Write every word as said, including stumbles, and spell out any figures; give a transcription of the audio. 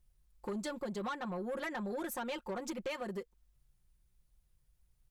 கொஞ்சம் கொஞ்சமா நம்ம ஊர்ல நம்ம ஊரு சமையல் குறைஞ்சுகிட்டே வருது.